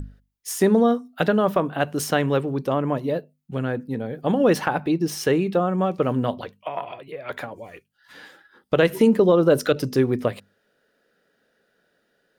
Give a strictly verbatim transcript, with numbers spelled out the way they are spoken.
Similar. I don't know if I'm at the same level with Dynamite yet. When I, you know, I'm always happy to see Dynamite, but I'm not like, oh yeah, I can't wait. But I think a lot of that's got to do with like